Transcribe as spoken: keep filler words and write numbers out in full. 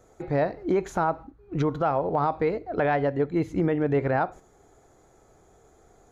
है एक साथ जुटता हो वहाँ पे लगाया जाता है, जो कि इस इमेज में देख रहे हैं आप।